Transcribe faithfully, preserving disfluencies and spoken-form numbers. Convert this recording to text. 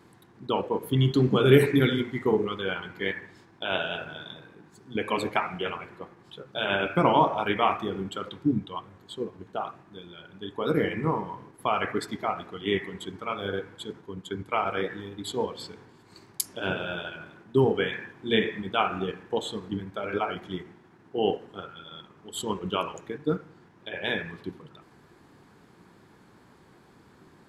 dopo, finito un quadriennio olimpico, uno deve anche, eh, le cose cambiano, ecco. Certo. Eh, però arrivati ad un certo punto, anche solo a metà del, del quadriennio, fare questi calcoli e concentrare, cioè, concentrare le risorse eh, dove le medaglie possono diventare likely o, eh, o sono già locked è molto importante.